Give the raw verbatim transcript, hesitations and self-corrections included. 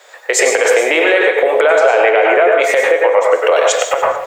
Es imprescindible que cumplas la legalidad vigente con respecto a esto.